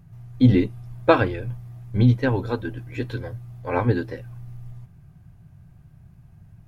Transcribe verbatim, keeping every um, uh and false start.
Il est, par ailleurs, militaire au grade de lieutenant dans l'armée de terre.